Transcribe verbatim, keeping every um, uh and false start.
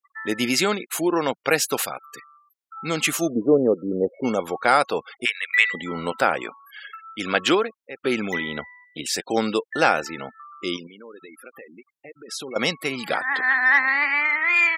Le divisioni furono presto fatte. Non ci fu bisogno di nessun avvocato e nemmeno di un notaio. Il maggiore ebbe il mulino, il secondo l'asino e il minore dei fratelli ebbe solamente il gatto.